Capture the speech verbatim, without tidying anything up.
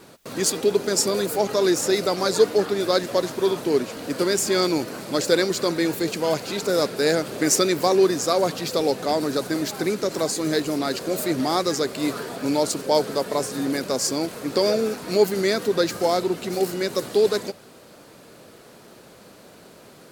Isso tudo pensando em fortalecer e dar mais oportunidade para os produtores. Então esse ano nós teremos também o Festival Artistas da Terra, pensando em valorizar o artista local. Nós já temos trinta atrações regionais confirmadas aqui no nosso palco da Praça de Alimentação. Então é um movimento da Expoagro que movimenta toda a economia.